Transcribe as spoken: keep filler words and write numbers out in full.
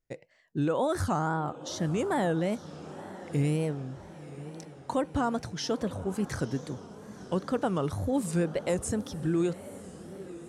לאורך השנים האלה, כל פעם התחושות הלכו והתחדדו. עוד כל פעם הלכו ובעצם קיבלו יותר.